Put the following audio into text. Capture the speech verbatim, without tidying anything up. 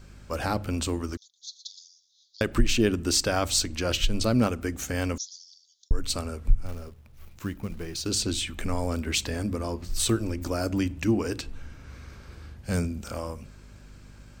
what happens over the. I appreciated the staff's suggestions. I'm not a big fan of reports on a on a frequent basis, as you can all understand, but I'll certainly gladly do it. And um,